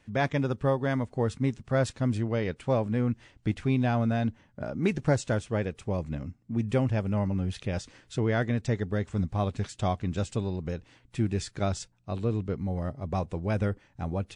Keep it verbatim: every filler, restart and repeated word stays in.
Back into the program, of course, Meet the Press comes your way at twelve noon. Between now and then, uh, Meet the Press starts right at twelve noon. We don't have a normal newscast, so we are going to take a break from the politics talk in just a little bit to discuss a little bit more about the weather and what